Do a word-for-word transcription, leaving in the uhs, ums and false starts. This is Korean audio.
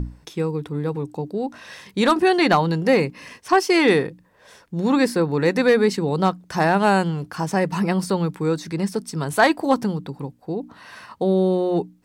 기억을 돌려볼 거고 이런 표현들이 나오는데 사실 모르겠어요. 뭐 레드벨벳이 워낙 다양한 가사의 방향성을 보여주긴 했었지만 사이코 같은 것도 그렇고 어